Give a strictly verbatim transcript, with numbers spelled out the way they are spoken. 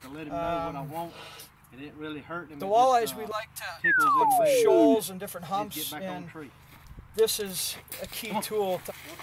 to let him know um, what I want. And it really hurt him. The walleyes just, uh, we like to look for shoals and different humps, and this is a key tool. To